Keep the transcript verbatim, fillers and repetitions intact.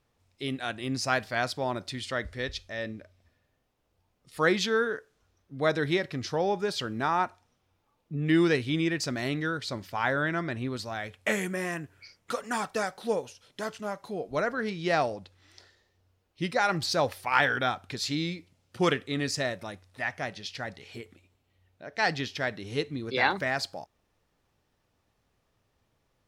in an inside fastball on a two-strike pitch. And Frazier, whether he had control of this or not, knew that he needed some anger, some fire in him, and he was like, hey, man, not that close. That's not cool. Whatever he yelled, he got himself fired up because he put it in his head like, that guy just tried to hit me. That guy just tried to hit me with yeah. that fastball.